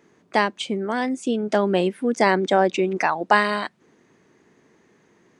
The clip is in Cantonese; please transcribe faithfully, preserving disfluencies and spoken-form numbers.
搭荃灣綫到美孚站再轉九巴